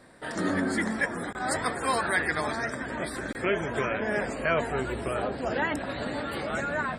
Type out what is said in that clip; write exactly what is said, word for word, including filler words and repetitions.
I can't recognise it. Frugal play. How frugal play.